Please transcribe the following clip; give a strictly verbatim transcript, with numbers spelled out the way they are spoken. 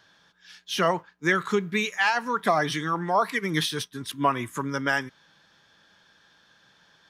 So there could be advertising or marketing assistance money from the manufacturer.